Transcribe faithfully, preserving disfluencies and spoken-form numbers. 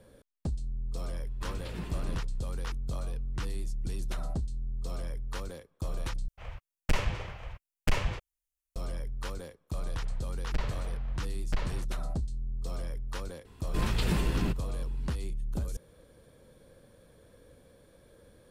Go that, go that, go that, go that, go that, please, please don't. Go that, go that, go that. Go that, go that, go that, go that, go that, please, please don't. Go that, go that, go that, go that with me, go that.